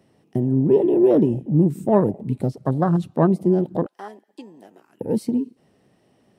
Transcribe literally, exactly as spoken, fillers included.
and really, really move forward, because Allah has promised in the Quran, إِنَّ مَعَ الْعُسْرِ